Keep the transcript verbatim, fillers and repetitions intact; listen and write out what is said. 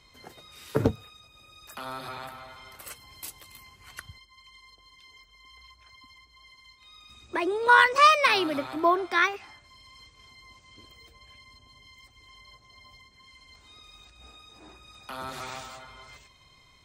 Bánh ngon thế này mà được bốn cái.